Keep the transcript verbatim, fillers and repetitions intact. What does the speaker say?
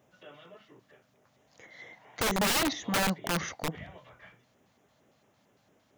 Ты знаешь мою кошку?